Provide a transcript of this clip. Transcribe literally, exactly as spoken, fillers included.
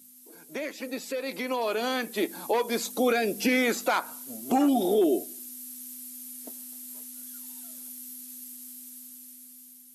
Deixe de ser ignorante, obscurantista, burro.